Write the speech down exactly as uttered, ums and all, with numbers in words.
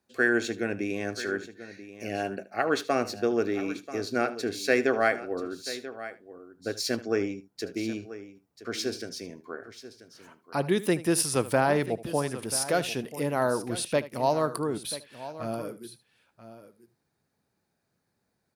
prayers are going to be answered. And our responsibility is not to say the right words, but simply to be persistency in prayer. I do think this is a valuable point of discussion in our respect, all our groups. Uh,